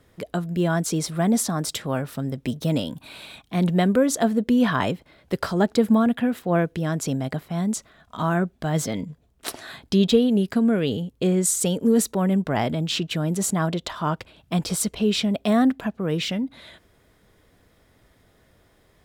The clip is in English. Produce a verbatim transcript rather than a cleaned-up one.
of Beyoncé's Renaissance tour from the beginning, and members of the Beehive, the collective moniker for Beyoncé mega fans, are buzzin'. D J Nico Marie is Saint Louis born and bred, and she joins us now to talk anticipation and preparation